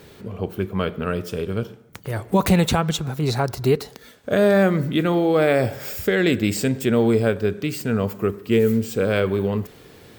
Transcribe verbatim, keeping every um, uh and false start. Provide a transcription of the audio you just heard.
will hopefully come out on the right side of it. Yeah. What kind of championship have you had to date? Um, you know, uh, fairly decent. You know, we had a decent enough group games. Uh, we won